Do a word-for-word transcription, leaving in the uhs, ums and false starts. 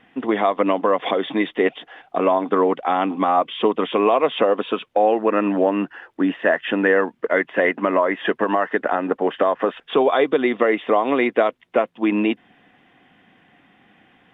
We have a number of housing estates along the road and M A B, so there's a lot of services all within one wee section there outside Malloy Supermarket and the post office. So I believe very strongly that, that we need